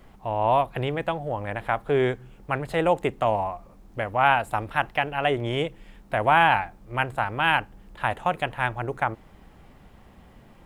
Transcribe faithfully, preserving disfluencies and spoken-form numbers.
อ๋ออันนี้ไม่ต้องห่วงเลยนะครับคือมันไม่ใช่โรคติดต่อแบบว่าสัมผัสกันอะไรอย่างนี้แต่ว่ามันสามารถถ่ายทอดกันทางพันธุกรรม